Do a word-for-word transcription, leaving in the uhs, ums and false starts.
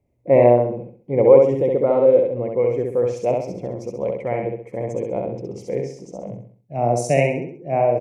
And, you know, what did you think about it? And like, what was your first steps in terms of like trying to translate that into the space design? Uh, saying, uh,